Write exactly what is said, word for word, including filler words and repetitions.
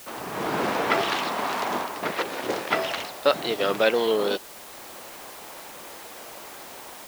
Ah, il y avait un ballon... Euh...